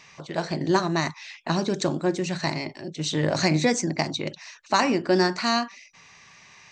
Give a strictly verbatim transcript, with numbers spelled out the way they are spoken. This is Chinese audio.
我觉得很浪漫，然后就整个就是很呃就是很热情的感觉。法语歌呢，它